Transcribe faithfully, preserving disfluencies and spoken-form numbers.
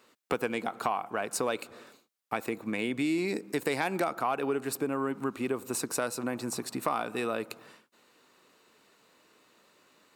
but then they got caught, right? So like, I think maybe if they hadn't got caught, it would have just been a re- repeat of the success of nineteen sixty-five. They like